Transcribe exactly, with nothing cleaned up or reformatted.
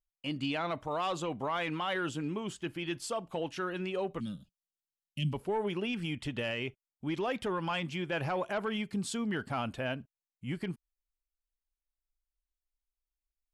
Indiana Purrazzo, Brian Myers, and Moose defeated Subculture in the opener. And before we leave you today, we'd like to remind you that however you consume your content, you can